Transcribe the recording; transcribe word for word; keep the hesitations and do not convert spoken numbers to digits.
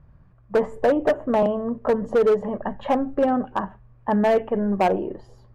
The state of Maine considers him a champion of American values.